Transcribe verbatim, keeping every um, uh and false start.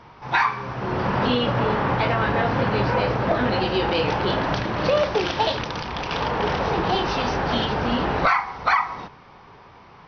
Easy. I got my middle finger stiff. I'm going to give you a bigger piece. Just in case. Just in case, just easy.